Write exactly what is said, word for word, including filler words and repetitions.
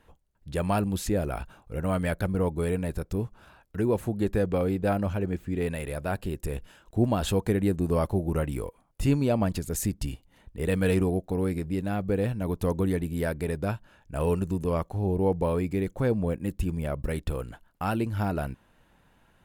Jamal Musiala ũrĩa wa mĩaka mĩrongo ĩĩrĩ na ĩtatũ rĩu abungĩte bao ithano harĩ mĩbira ĩna ĩrĩa athakĩte kuma acokererie thutha wa kũgurario. Timu ya Manchester City nĩ ĩremereirwo gũkorwo ĩgĩthiĩ na mbere na gũtongoria ligi ya Ngeretha na ũũ nĩ thutha wa kũhũrwo bao igĩrĩ kwa ĩmwe nĩ timu ya Brighton. Erling Haaland